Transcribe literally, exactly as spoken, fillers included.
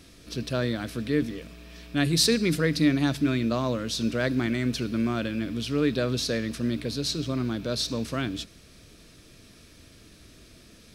to tell you I forgive you. Now, he sued me for eighteen and a half million dollars and dragged my name through the mud, and it was really devastating for me because this is one of my best little friends.